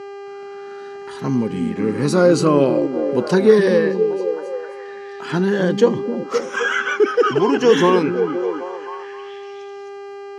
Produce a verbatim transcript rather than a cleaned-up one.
파란머리를 회사에서 못하게 하네죠? 모르죠. 저는